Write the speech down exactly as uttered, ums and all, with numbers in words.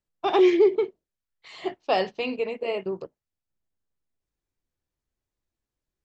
ف ألفين جنيه ده يا دوبك.